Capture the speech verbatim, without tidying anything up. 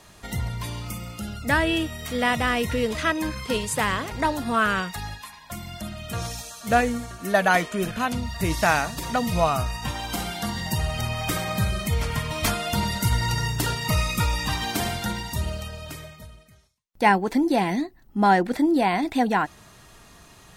Đây là đài truyền thanh thị xã Đông Hòa. Đây là đài truyền thanh thị xã Đông Hòa. Chào quý thính giả, mời quý thính giả theo dõi